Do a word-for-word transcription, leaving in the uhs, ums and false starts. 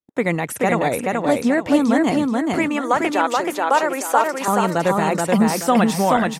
For your next getaway, getaway. Like European, like European linen, linen, premium luggage options, luggage options, buttery soft Italian leather bags, and so much more. So much